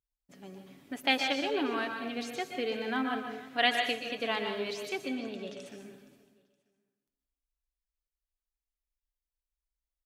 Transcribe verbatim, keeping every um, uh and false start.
В настоящее время мой университет переименован в Уральский федеральный университет имени Ельцина.